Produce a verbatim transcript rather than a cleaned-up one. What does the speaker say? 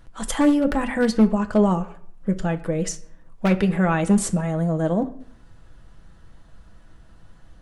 "I'll tell you about her as we walk along," replied Grace, wiping her eyes and smiling a little.